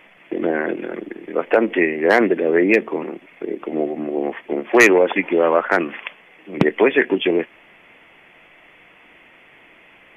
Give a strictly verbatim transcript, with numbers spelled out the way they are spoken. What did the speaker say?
una, una, bastante grande, la veía con, como, como con fuego, así que va bajando. Después se escucha